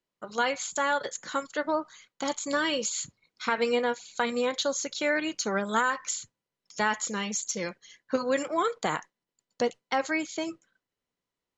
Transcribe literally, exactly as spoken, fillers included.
A lifestyle that's comfortable, that's nice. Having enough financial security to relax, that's nice too. Who wouldn't want that? But everything